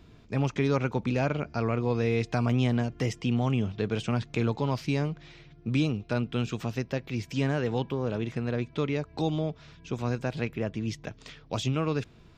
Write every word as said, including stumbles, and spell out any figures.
hemos querido recopilar a lo largo de esta mañana testimonios de personas que lo conocían, bien tanto en su faceta cristiana, devoto de la Virgen de la Victoria, como su faceta recreativista. O así nos lo